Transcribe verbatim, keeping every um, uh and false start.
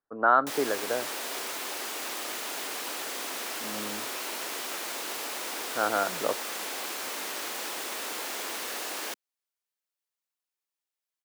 नाम से ही लग रहा है। हुँ। हाँ, हाँ, लॉक